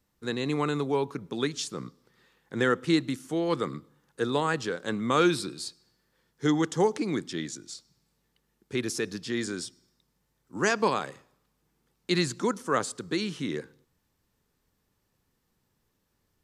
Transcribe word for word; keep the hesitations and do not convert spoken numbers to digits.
than anyone in the world could bleach them. And there appeared before them Elijah and Moses, who were talking with Jesus. Peter said to Jesus, "Rabbi, it is good for us to be here."